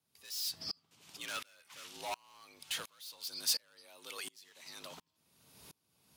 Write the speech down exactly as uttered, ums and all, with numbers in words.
this, you know, the, the long traversals in this area a little easier to handle.